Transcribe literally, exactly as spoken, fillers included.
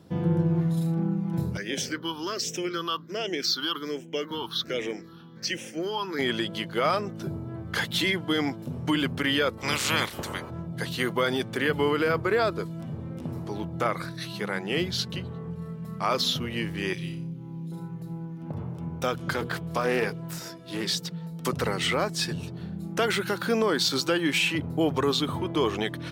А если бы властвовали над нами, свергнув богов, скажем, тифоны или гиганты, какие бы им были приятны жертвы, каких бы они требовали обрядов? Плутарх Хиронейский о суеверии. Так как поэт есть подражатель, так же, как иной создающий образы художник,